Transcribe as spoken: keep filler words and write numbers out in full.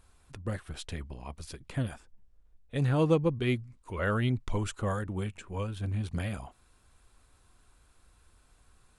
at the breakfast table opposite Kenneth, and held up a big, glaring postcard which was in his mail.